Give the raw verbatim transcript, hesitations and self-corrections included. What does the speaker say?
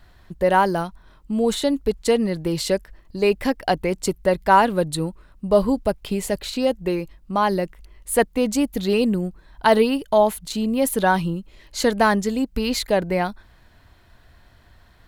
ਨਿਰਾਲਾ motion picture ਨਿਰਦੇਸ਼ਕ, ਲੇਖਕ ਅਤੇ ਚਿੱਤਰਕਾਰ ਵਜੋਂ ਬਹੁ-ਪੱਖੀ ਸ਼ਖ਼ਸੀਅਤ ਦੇ ਮਾਲਕ ਸੱਤਿਆਜੀਤ ਰੇਅ ਨੂੰ ਏ ਰੇਅ ਆਫ਼ ਜੀਨੀਅਸ ਰਾਹੀਂ ਸ਼ਰਧਾਂਜਲੀ ਪੇਸ਼ ਕਰਦਿਆਂ